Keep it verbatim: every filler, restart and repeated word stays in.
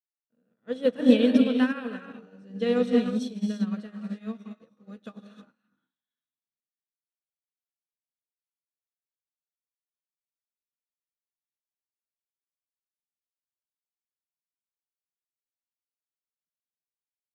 而且他年龄这么大了，人家要是年轻的，然后家里条件又好，也不会找他。